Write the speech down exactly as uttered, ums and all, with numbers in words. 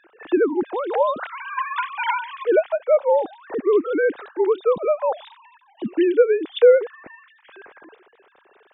Et la face avant, vous donnez, vous ressort l'avance. Puis avec